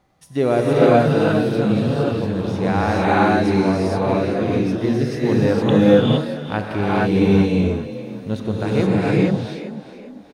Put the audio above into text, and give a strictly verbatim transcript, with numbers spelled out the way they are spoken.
Llevarnos a los sonidos comerciales, es exponernos a que nos contagiemos.